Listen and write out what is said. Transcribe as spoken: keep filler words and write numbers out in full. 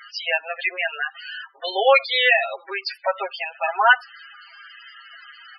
вести одновременно блоги, быть в потоке информации.